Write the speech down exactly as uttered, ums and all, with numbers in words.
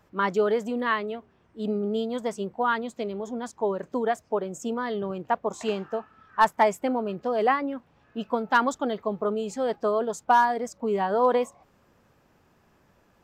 mayores de un año y niños de cinco años tenemos unas coberturas por encima del noventa por ciento hasta este momento del año y contamos con el compromiso de todos los padres, cuidadores,